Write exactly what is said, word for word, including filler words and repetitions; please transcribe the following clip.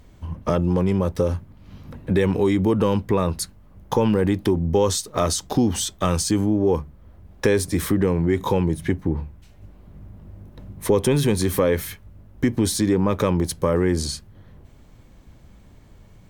and money matter, them Oyibo don plant, come ready to burst as coups and civil war, test the freedom wey come with people. For twenty twenty-five, people still dey mark am with parades.